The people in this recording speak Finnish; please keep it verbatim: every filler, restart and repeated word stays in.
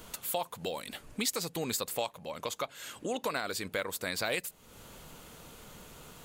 fuckboyn? Mistä sä tunnistat fuckboyn? Koska ulkonäöllisin perustein sä et